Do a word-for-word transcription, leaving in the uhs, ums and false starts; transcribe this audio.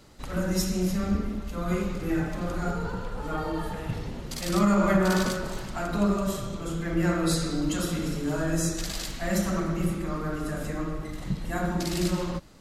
Una distinción que hoy me otorga la U F E. Enhorabuena a todos los premiados y muchas felicidades a esta magnífica organización que ha cumplido